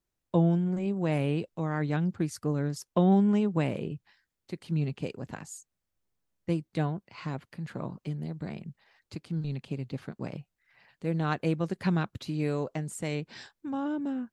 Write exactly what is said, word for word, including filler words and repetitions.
only way, or our young preschoolers' only way to communicate with us. They don't have control in their brain to communicate a different way. They're not able to come up to you and say, Mama,